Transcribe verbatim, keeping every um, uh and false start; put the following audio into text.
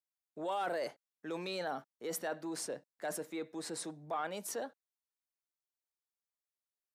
Oare lumina este adusă ca să fie pusă sub baniță?